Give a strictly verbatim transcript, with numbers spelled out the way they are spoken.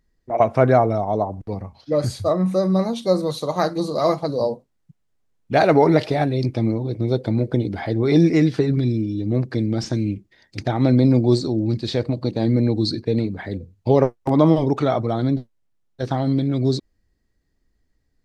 على طريق على على عبارة. بس فاهم فاهم ملهاش لازمة الصراحة. الجزء الأول حلو أوي. لا انا بقول لك يعني انت من وجهة نظرك كان ممكن يبقى حلو. ايه ال- ايه الفيلم اللي ممكن مثلا انت عمل منه جزء وانت شايف ممكن تعمل منه جزء تاني يبقى حلو؟ هو رمضان مبروك لا ابو العالمين ده اتعمل منه جزء